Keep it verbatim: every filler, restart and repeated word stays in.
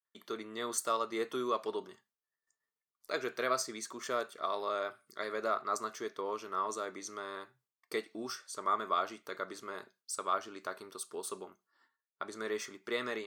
ktorí neustále dietujú a podobne. Takže treba si vyskúšať, ale aj veda naznačuje to, že naozaj by sme, keď už sa máme vážiť, tak aby sme sa vážili takýmto spôsobom. Aby sme riešili priemery,